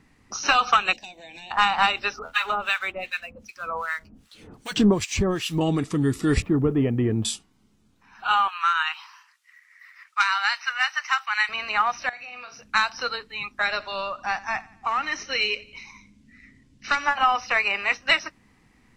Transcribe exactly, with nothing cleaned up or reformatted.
so fun to cover, and I, I just I love every day that I get to go to work. What's your most cherished moment from your first year with the Indians? Oh my, wow, that's a, that's a tough one. I mean, the All-Star game was absolutely incredible. I, I, honestly, from that All-Star game, there's there's a